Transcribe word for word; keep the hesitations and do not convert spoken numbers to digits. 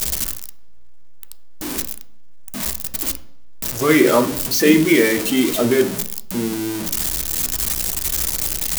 वही हम सही भी है कि अगर